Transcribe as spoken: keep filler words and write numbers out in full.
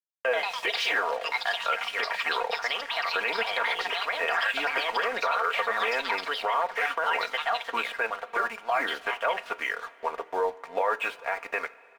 six-year-old. A six-year-old. Her name is Emily. Her name is Emily, and she is the granddaughter of a man named Rob Trowin, who has spent thirty years at Elsevier, one of the world's largest academic